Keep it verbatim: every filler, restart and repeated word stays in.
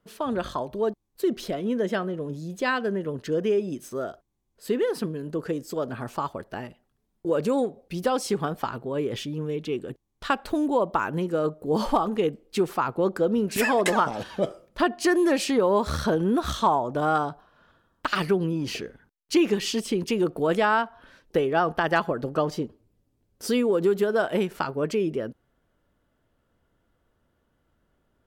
放着好多最便宜的像那种宜家的那种折叠椅子，随便什么人都可以坐那儿发会儿呆。我就比较喜欢法国，也是因为这个，他通过把那个国王给就法国革命之后的话，他真的是有很好的大众意识，这个事情这个国家得让大家伙儿都高兴，所以我就觉得哎，法国这一点